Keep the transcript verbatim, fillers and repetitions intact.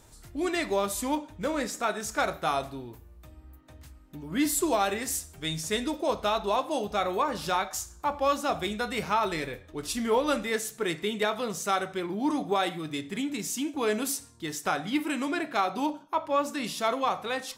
O negócio não está descartado. Luis Soares vem sendo cotado a voltar ao Ajax após a venda de Haller. O time holandês pretende avançar pelo uruguaio de trinta e cinco anos, que está livre no mercado após deixar o Atlético